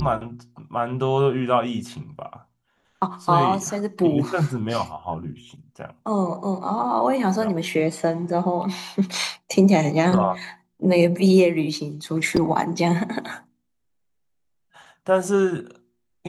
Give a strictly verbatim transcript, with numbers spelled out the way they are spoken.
蛮蛮多都遇到疫情吧，哦哦，所以所以是补，有一阵子没有好好旅行，这样。嗯嗯哦，我也想说你们学生之后听起来很像对啊，那个毕业旅行出去玩这样。但是